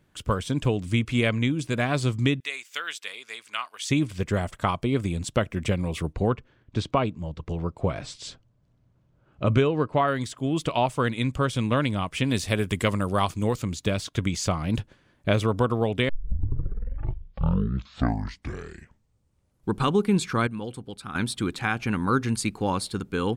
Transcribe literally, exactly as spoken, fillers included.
spokesperson told V P M News that as of midday Thursday, they've not received the draft copy of the Inspector General's report, despite multiple requests. A bill requiring schools to offer an in-person learning option is headed to Governor Ralph Northam's desk to be signed, as Roberto Roldan. On Thursday. Republicans tried multiple times to attach an emergency clause to the bill